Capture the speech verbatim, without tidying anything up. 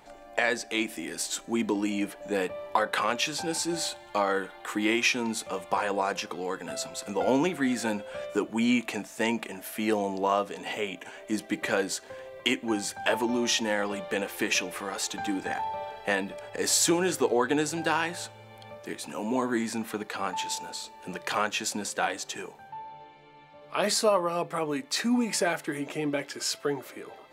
As atheists, we believe that our consciousnesses are creations of biological organisms. And the only reason that we can think and feel and love and hate is because it was evolutionarily beneficial for us to do that. And as soon as the organism dies, there's no more reason for the consciousness, and the consciousness dies too. I saw Rob probably two weeks after he came back to Springfield.